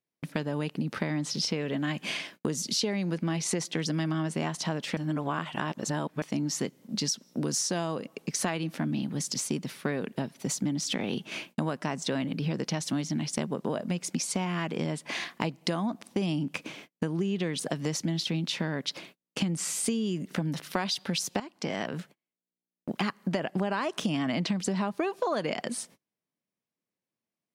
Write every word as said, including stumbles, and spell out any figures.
for the Awakening Prayer Institute, and I was sharing with my sisters and my mom as they asked how the trip in the Watt was out. One of the things that just was so exciting for me was to see the fruit of this ministry and what God's doing, and to hear the testimonies. And I said, what, what makes me sad is I don't think the leaders of this ministry and church can see from the fresh perspective that what I can in terms of how fruitful it is.